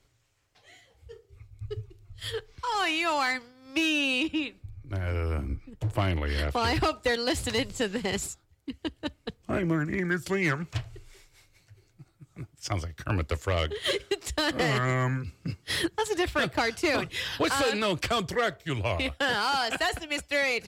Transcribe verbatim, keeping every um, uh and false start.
Oh, you are mean. Uh, finally, after. Well, I hope they're listening to this. Hi, my name is Liam. Sounds like Kermit the Frog. It does. Um, That's a different cartoon. What's um, that? No, Count Dracula. Yeah, oh, Sesame Street.